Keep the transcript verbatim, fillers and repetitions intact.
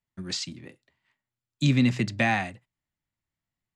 receive it, even if it's bad.